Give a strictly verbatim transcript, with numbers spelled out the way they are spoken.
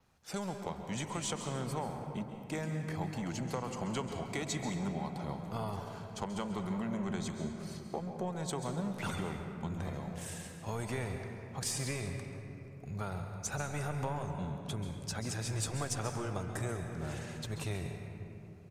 세훈 오빠, 뮤지컬 시작하면서 이 깬 벽이 요즘 따라 점점 더 깨지고 있는 것 같아요. 아. 점점 더 능글능글해지고 뻔뻔해져가는 비결 뭔데요? 어 이게 확실히 뭔가 사람이 한번 음. 좀 자기 자신이 정말 작아 보일 만큼 네. 좀 이렇게